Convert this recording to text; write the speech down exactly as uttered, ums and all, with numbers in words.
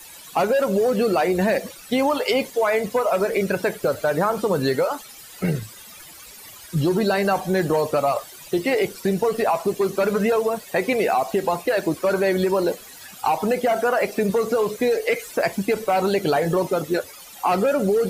अगर वो जो लाइन है केवल एक पॉइंट पर अगर इंटरसेक्ट करता है, ध्यान समझिएगा, जो भी लाइन आपने ड्रॉ करा, ठीक है, एक सिंपल सी आपको कोई कर्व दिया हुआ है कि नहीं, आपके पास क्या है, कोई कर्व अवेलेबल है, आपने क्या करा, एक सिंपल से उसके एक्स एक्सिस के पैरेलल एक लाइन ड्रॉ कर दिया। अगर वो